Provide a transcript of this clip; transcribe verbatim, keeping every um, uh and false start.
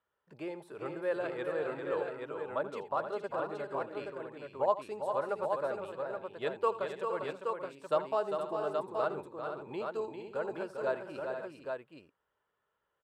games రెండు వేల ఇరవై రెండులో మంచి పాత్రత కలిగినటువంటి బాక్సింగ్ స్వర్ణ పతకాన్ని ఎంతో కష్టపడి ఎంతో సంపాదించుకున్నందుకు గాను నీతూ గణగస్ గారికి